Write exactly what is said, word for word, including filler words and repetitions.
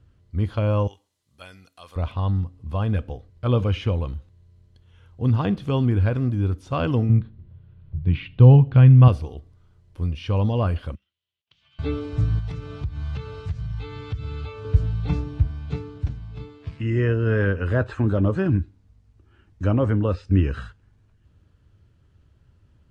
Michael ben Avraham Weineppel. Eleva Sholem. Und heint will mir hören die Erzählung Nicht do kein Masel von Sholem Aleichem. Ihr äh, redt von Ganovim? Ganovim lasst mich.